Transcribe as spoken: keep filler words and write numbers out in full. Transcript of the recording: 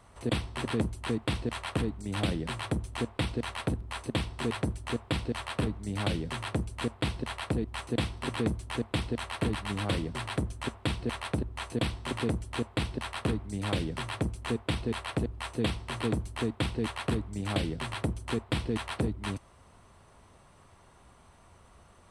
Take, take, take, take, take me higher. Take, take, take, take, take, take, take me higher. Take, take, take, take, take, take, take me higher. Take, take, take, take, take, take, take me higher. Take, take, take, take, take, take, take, take me higher. Take, take, take me.